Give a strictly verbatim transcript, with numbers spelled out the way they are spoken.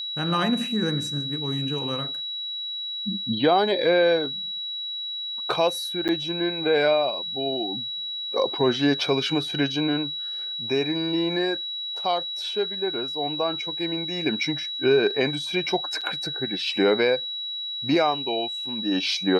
Benle aynı fikirde misiniz bir oyuncu olarak? Yani e, kas sürecinin veya bu projeye çalışma sürecinin derinliğini tartışabiliriz. Ondan çok emin değilim. Çünkü e, endüstri çok tıkır tıkır işliyor ve bir anda olsun diye işliyor.